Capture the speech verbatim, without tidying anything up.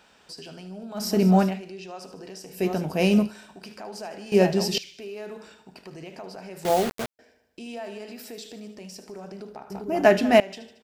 ou seja, nenhuma cerimônia religiosa poderia ser feita no reino, o que causaria desespero, o que poderia causar revolta, e aí ele fez penitência por ordem do Papa. Na Idade Média,